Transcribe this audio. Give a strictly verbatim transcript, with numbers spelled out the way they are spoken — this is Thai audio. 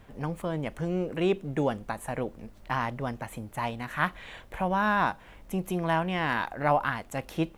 น้องเฟิร์นอย่าเพิ่งรีบด่วนตัดสรุปด่วนตัดสินใจนะคะเพราะว่าจริงๆแล้วเนี่ยเราอาจจะคิด